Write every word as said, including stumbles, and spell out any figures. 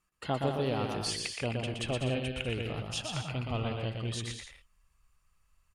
Cafodd ei addysg gan diwtoriaid preifat ac yn Ngoleg Eglwys